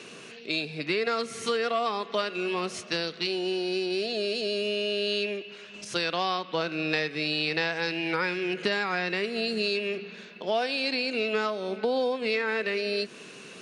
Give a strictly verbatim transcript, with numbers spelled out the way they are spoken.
اهدنا الصراط المستقيم صراط الذين أنعمت عليهم غير المغضوب عليهم